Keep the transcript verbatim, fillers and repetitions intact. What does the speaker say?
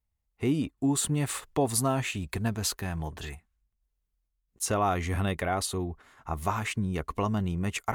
Její úsměv povznáší k nebeské modři. Celá žehne krásou a vášní jak plamenný meč